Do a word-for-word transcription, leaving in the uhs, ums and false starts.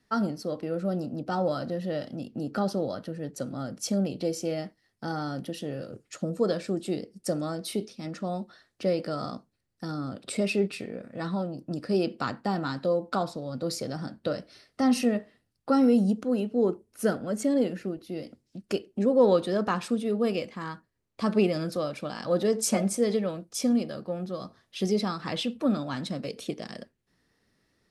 帮你做，比如说你你帮我就是你你告诉我就是怎么清理这些呃就是重复的数据，怎么去填充这个呃缺失值，然后你你可以把代码都告诉我，都写得很对，但是关于一步一步怎么清理数据，给如果我觉得把数据喂给他，他不一定能做得出来。我觉得前期的这种清理的工作，实际上还是不能完全被替代的。